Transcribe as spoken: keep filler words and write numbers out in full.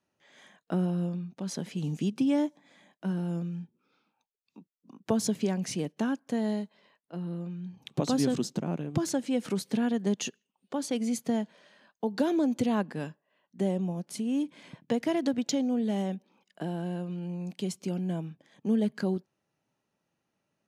Poate să fie invidie, poate să fie anxietate, poate să fie frustrare. Poate să fie frustrare, deci poate să existe o gamă întreagă de emoții pe care de obicei nu le uh, chestionăm, nu le căutăm.